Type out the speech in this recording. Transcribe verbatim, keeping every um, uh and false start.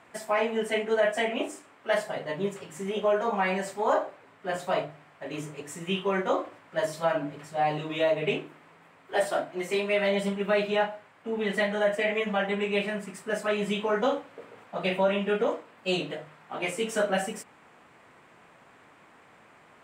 five will send to that side means plus five. That means x is equal to minus four plus five. That is x is equal to plus one. X value we are getting plus one. In the same way, when you simplify here, two will send to that side means multiplication six plus five is equal to, okay, four into two, eight. Okay, six plus six.